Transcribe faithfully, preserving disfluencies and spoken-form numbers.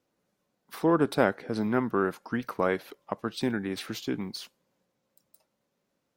Florida Tech has a number of Greek life opportunities for students.